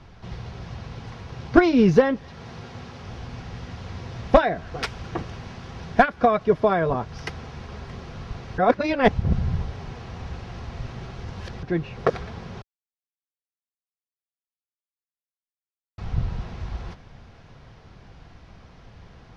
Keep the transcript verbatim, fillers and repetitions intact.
Present. Fire. Half cock your firelocks. Drop your knife. Cartridge.